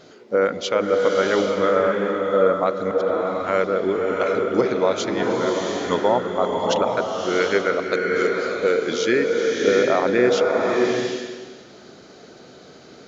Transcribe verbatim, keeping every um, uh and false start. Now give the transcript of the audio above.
ان شاء الله تبقى يوم معناتها مفتوح نهار لحد واحد وعشرين نوفمبر، معناتها مش لحد هذا لحد الجاي. علاش؟